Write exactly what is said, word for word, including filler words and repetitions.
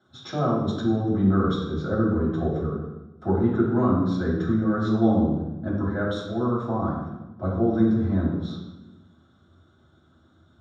This child was too old to be nursed, as everybody told her, for he could run, say, two yards alone, and perhaps four or five, by holding to handles.